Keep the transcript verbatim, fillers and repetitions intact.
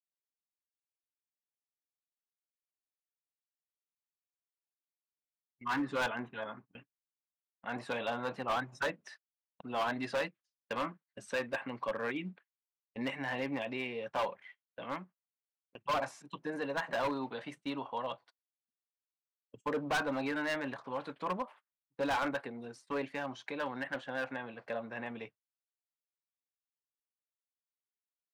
عندي سؤال عندي سؤال عندي سؤال عندي سؤال انا دلوقتي لو عندي سايت لو عندي سايت تمام. السايت ده احنا مقررين ان احنا هنبني عليه تاور. تمام. التاور اساسته بتنزل لتحت قوي وبيبقى فيه ستيل وحوارات. المفروض بعد ما جينا نعمل اختبارات التربه طلع عندك ان السويل فيها مشكله وان احنا مش هنعرف نعمل الكلام ده، هنعمل ايه؟